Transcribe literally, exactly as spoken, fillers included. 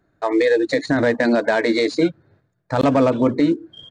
మీద విచక్షణ రహితంగా దాడి చేసి తల్లబల్లగొట్టి